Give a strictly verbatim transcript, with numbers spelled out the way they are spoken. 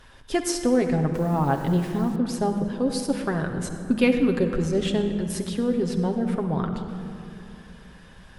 Kit's story got abroad, and he found himself with hosts of friends who gave him a good position and secured his mother from want.